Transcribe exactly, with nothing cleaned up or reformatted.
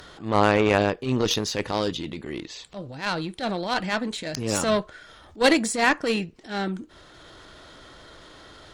my uh, English and psychology degrees. Oh, wow. You've done a lot, haven't you? Yeah. So what exactly um,